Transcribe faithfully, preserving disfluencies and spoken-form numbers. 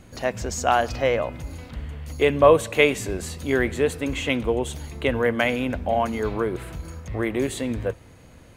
Texas-sized hail. In most cases, your existing shingles can remain on your roof, reducing the